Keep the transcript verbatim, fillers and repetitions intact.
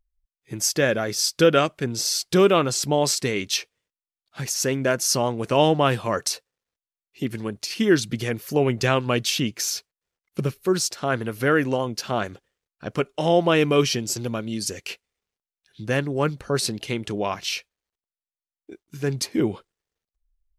Instead, I stood up and stood on a small stage. I sang that song with all my heart, even when tears began flowing down my cheeks. For the first time in a very long time, I put all my emotions into my music. And then one person came to watch. Then two.